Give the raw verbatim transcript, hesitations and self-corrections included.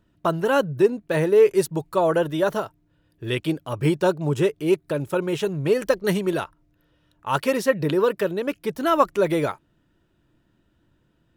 पंद्रह दिन पहले इस बुक का ऑर्डर दिया था, लेकिन अभी तक मुझे एक कन्फ़र्मेशन मेल तक नहीं मिला। आखिर इसे डिलीवर करने में कितना वक्त लगेगा?